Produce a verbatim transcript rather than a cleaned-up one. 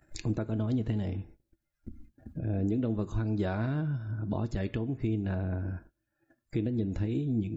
Ông ta có nói như thế này: à, những động vật hoang dã bỏ chạy trốn khi là khi nó nhìn thấy những